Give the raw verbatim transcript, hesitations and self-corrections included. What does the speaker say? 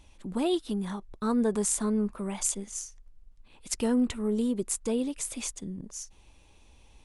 waking up under the sun caresses. It's going to relieve its daily existence.